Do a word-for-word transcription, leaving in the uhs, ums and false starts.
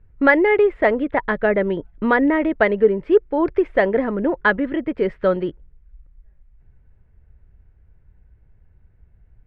మన్నాడే సంగీత academy Manna Dey పని గురించి పూర్తి సంగ్రహమును అభివృద్ధి చేస్తోంది.